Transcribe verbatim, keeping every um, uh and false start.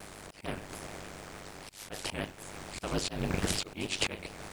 tenth, a tenth of a centimeter. So each tick